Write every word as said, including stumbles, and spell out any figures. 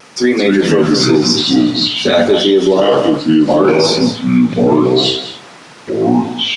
Three major focuses: faculty of law, arts, arts.